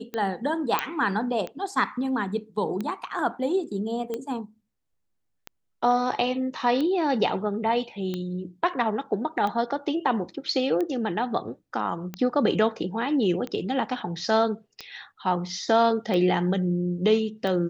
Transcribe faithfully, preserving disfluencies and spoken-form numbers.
là đơn giản mà nó đẹp, nó sạch, nhưng mà dịch vụ giá cả hợp lý thì chị nghe thử xem. Ờ, em thấy ờ, dạo gần đây thì bắt đầu nó cũng bắt đầu hơi có tiếng tăm một chút xíu, nhưng mà nó vẫn còn chưa có bị đô thị hóa nhiều á chị. Nó là cái Hòn Sơn. Hòn Sơn thì là mình đi từ